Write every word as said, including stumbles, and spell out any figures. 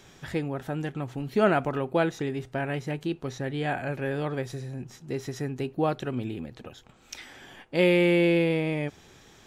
en War Thunder no funciona, por lo cual si le disparáis aquí pues sería alrededor de, de sesenta y cuatro milímetros. Eh,